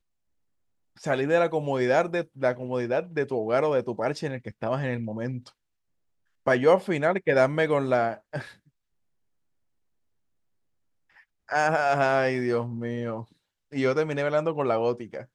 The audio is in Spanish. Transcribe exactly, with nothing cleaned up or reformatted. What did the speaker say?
salir de la comodidad de la comodidad de tu hogar o de tu parche en el que estabas en el momento. Para yo al final quedarme con la... Ay, Dios mío. Y yo terminé hablando con la gótica.